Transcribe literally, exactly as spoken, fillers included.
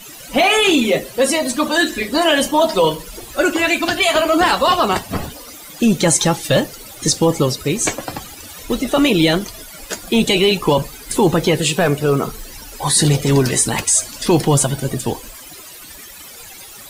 Hej! Jag ser att du ska på utflykt nu när det är sportlov. Och då kan jag rekommendera dem de här varorna. Icas kaffe till sportlovspris. Och till familjen, Ica grillkorv, två paket för tjugofem kronor. Och så lite Olvi snacks, två påsar för trettiotvå.